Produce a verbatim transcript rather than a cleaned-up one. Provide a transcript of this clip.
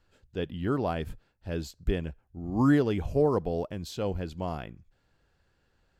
that your life has been really horrible, and so has mine.